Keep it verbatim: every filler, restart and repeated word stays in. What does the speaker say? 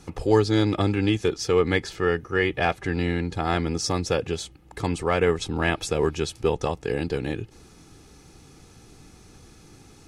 pours in underneath it, so it makes for a great afternoon time, and the sunset just comes right over some ramps that were just built out there and donated.